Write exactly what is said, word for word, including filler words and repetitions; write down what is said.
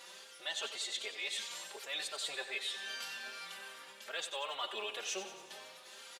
μέσω της συσκευής που θέλεις να συνδεθείς. Βρες το όνομα του router σου